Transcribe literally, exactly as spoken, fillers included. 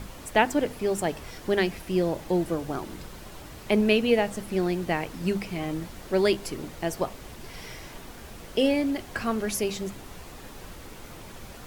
So that's what it feels like when I feel overwhelmed. And maybe that's a feeling that you can relate to as well. In conversations,